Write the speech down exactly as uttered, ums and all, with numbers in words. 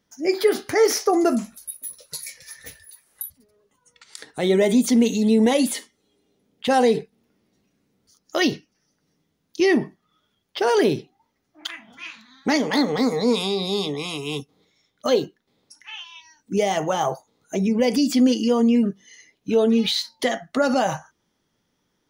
He just pissed on the... Are you ready to meet your new mate? Charlie? Oi! You! Charlie! Oi! Yeah, well, are you ready to meet your new, your new step brother?